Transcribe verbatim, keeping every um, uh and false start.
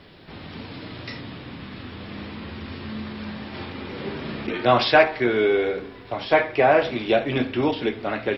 Dans chaque, euh, dans chaque cage, il y a une tour sur les, dans laquelle